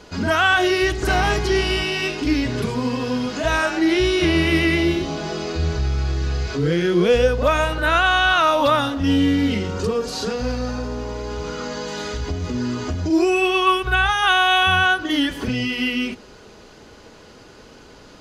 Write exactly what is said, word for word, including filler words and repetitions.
nahitaji kitu gani? Wewe Bwana wanitosha, unanifika